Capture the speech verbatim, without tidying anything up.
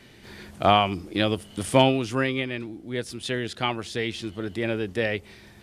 Um, you know, the, the phone was ringing and we had some serious conversations, but at the end of the day,